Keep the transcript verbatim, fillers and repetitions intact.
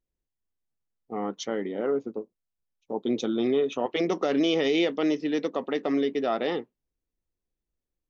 हाँ अच्छा आइडिया है वैसे तो। शॉपिंग चल लेंगे, शॉपिंग तो करनी है ही अपन, इसीलिए तो कपड़े कम लेके जा रहे हैं।